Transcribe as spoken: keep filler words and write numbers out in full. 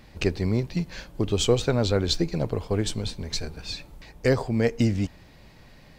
και τη μύτη, ούτως ώστε να ζαλιστεί και να προχωρήσουμε στην εξέταση. Έχουμε ήδη